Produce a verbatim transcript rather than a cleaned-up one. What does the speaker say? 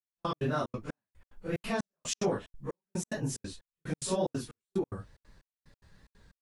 did not look back, but he cast out short, broken sentences to console his pursuer.